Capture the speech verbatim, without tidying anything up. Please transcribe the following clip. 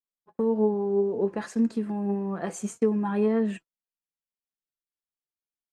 Rapport aux aux personnes qui vont assister au mariage.